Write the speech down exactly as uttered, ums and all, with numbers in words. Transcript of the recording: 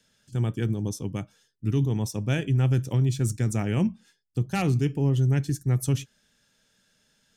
temat jedną osobę, drugą osobę i nawet oni się zgadzają, to każdy położy nacisk na coś